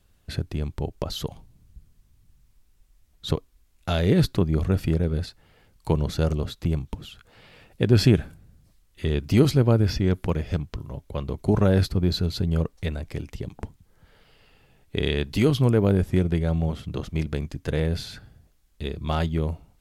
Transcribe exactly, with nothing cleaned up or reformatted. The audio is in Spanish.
Ese tiempo pasó. So, a esto Dios refiere, ¿ves? Conocer los tiempos. Es decir, eh, Dios le va a decir, por ejemplo, ¿no? Cuando ocurra esto, dice el Señor, en aquel tiempo. Eh, Dios no le va a decir, digamos, dos mil veintitrés, eh, mayo